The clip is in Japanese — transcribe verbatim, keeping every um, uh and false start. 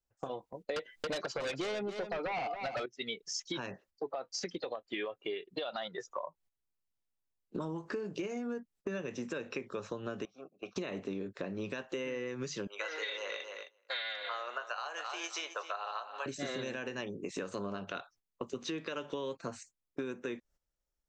え、なんかそのゲームとかがなんかうちに好きとか、はい、好きとかっていうわけではないんですか？まあ僕ゲームってなんか実は結構そんなでき、できないというか苦手、むしろ苦手で、あのなんか アールピージー とかあんまり進められないんですよ。そのなんか途中からこうタスクという